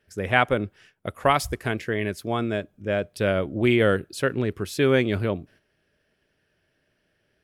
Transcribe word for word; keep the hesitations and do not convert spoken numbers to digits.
They happen across the country, and it's one that that uh, we are certainly pursuing. You'll hear